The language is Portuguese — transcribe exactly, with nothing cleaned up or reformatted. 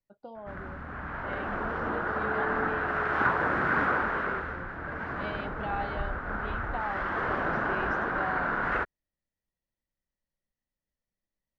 é, para a área ambiental, para você estudar